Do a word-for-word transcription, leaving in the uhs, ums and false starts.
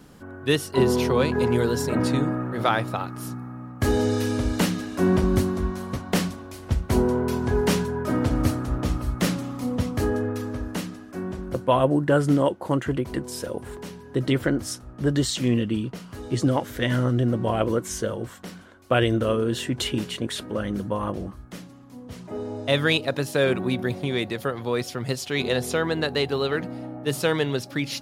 This is Troy, and you're listening to Revive Thoughts. The Bible does not contradict itself. The difference, the disunity, is not found in the Bible itself, but in those who teach and explain the Bible. Every episode, we bring you a different voice from history and a sermon that they delivered. This sermon was preached